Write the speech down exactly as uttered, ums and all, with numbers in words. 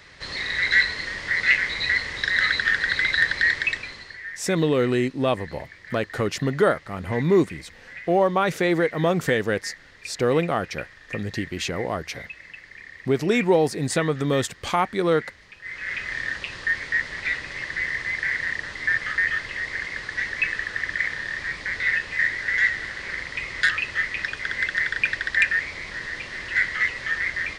Similarly lovable, like Coach McGurk on Home Movies, or my favorite among favorites, Sterling Archer from the T V show Archer. With lead roles in some of the most popular